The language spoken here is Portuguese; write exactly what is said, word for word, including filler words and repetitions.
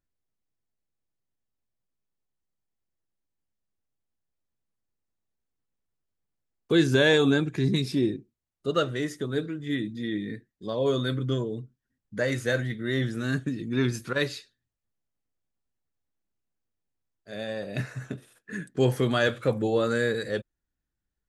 Pois é, eu lembro que a gente. Toda vez que eu lembro de, de LoL, eu lembro do dez zero de Graves, né? De Graves Trash. É... Pô, foi uma época boa, né?